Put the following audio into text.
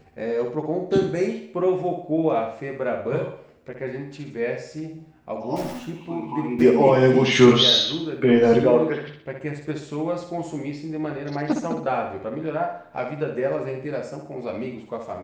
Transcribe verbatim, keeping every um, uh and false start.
É, o Procon também provocou a FEBRABAN para que a gente tivesse algum tipo de, de ajuda para que as pessoas consumissem de maneira mais saudável, para melhorar a vida delas, a interação com os amigos, com a família.